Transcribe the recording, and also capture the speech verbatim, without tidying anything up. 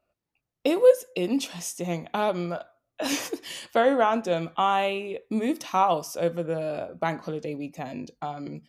It was interesting. Um, very random. I moved house over the bank holiday weekend. Um,